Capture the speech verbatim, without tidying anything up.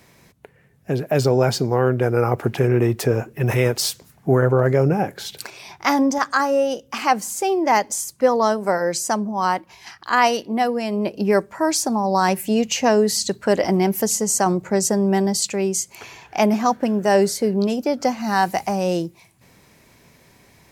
as, as a lesson learned and an opportunity to enhance wherever I go next. And I have seen that spill over somewhat. I know in your personal life, you chose to put an emphasis on prison ministries and helping those who needed to have a